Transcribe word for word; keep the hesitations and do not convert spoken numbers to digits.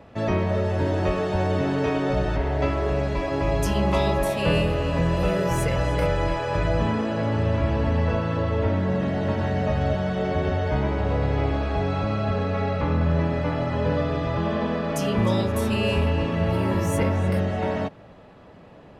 Multi music.